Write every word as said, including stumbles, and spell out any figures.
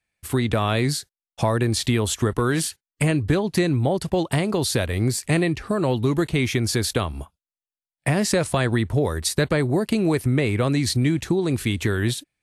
free dyes, hardened steel strippers, and built-in multiple angle settings and internal lubrication system. S F I reports that by working with MATE on these new tooling features,